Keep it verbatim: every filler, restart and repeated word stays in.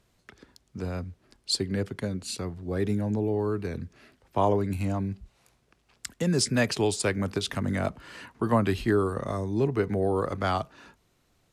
the significance of waiting on the Lord and following Him. In this next little segment that's coming up, we're going to hear a little bit more about